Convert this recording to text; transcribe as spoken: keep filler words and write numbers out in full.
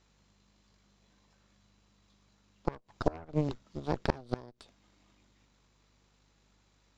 попкорн заказать